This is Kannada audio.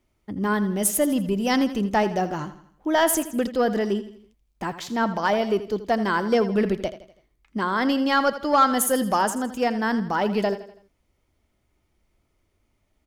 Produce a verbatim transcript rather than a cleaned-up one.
ನಾನ್ ಮೆಸ್ಸಲ್ಲಿ ಬಿರಿಯಾನಿ ತಿಂತಾ ಇದ್ದಾಗ ಹುಳ ಸಿಕ್ಬಿಡ್ತು ಅದ್ರಲ್ಲಿ. ತಕ್ಷಣ ಬಾಯಲ್ಲಿದ್ ತುತ್ತನ್ನ ಅಲ್ಲೇ ಉಗುಳ್ಬಿಟ್ಟೆ. ನಾನಿನ್ಯಾವತ್ತೂ ಆ ಮೆಸ್ಸಲ್ಲಿ ಬಾಸ್ಮತಿ ಅನ್ನನ ಬಾಯ್ಗಿಡಲ್ಲ.